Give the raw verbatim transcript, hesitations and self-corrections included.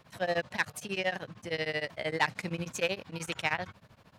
partir de la communauté musicale